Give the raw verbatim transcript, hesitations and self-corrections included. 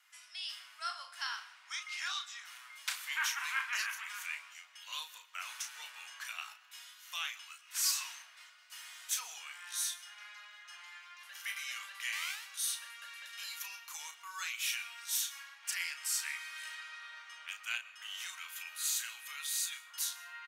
Me, RoboCop. We killed you. Featuring everything you love about RoboCop. Violence. Toys. Video games. Evil corporations. Dancing. And that beautiful silver suit.